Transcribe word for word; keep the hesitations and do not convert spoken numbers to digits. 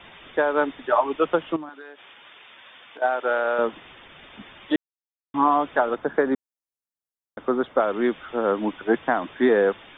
کردم که جواب دو تاش اومده در ها که البته خیلی مرکزش بر روی موسیقی کانتریه